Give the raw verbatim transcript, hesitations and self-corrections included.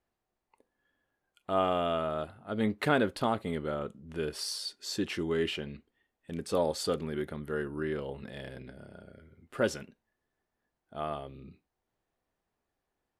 Uh, I've been kind of talking about this situation, and it's all suddenly become very real and uh, present. Um,